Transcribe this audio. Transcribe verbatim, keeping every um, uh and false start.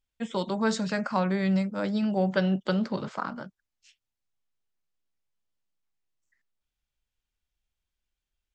所都会首先考虑那个英国本本土的法文。